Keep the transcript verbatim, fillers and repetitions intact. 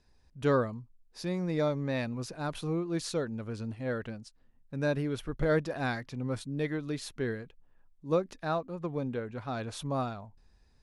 Durham, seeing the young man, was absolutely certain of his inheritance, and that he was prepared to act in a most niggardly spirit, looked out of the window to hide a smile.